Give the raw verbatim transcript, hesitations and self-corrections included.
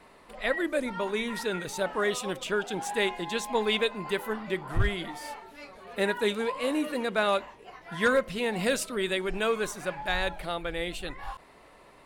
Everybody believes in the separation of church and state. They just believe it in different degrees. And if they knew anything about European history, they would know this is a bad combination.